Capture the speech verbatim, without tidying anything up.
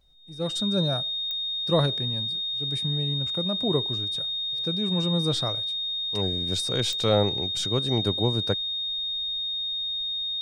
i zaoszczędzenia trochę pieniędzy, żebyśmy mieli na przykład na pół roku życia. I wtedy już możemy zaszaleć. Wiesz co, jeszcze przychodzi mi do głowy tak